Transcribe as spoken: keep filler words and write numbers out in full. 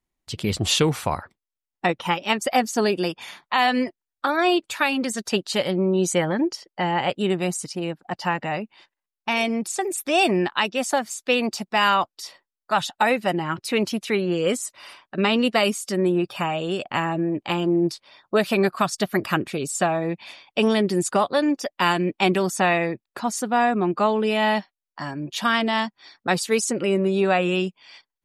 to Kirsten so far? Okay, ab- absolutely. Um, I trained as a teacher in New Zealand uh, at University of Otago. And since then, I guess I've spent about, gosh, over now, twenty-three years, mainly based in the U K um, and working across different countries. So England and Scotland, um, and also Kosovo, Mongolia, um, China, most recently in the U A E.